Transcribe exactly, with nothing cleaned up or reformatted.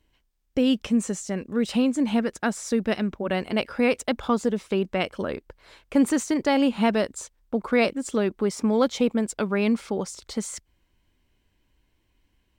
Be consistent. Routines and habits are super important, and it creates a positive feedback loop. Consistent daily habits will create this loop where small achievements are reinforced to